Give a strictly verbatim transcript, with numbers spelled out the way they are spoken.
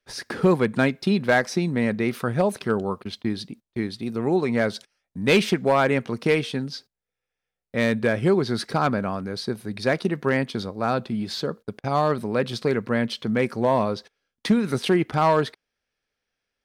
COVID nineteen vaccine mandate for healthcare workers Tuesday. Tuesday. The ruling has nationwide implications. And uh, here was his comment on this. If the executive branch is allowed to usurp the power of the legislative branch to make laws, two of the three powers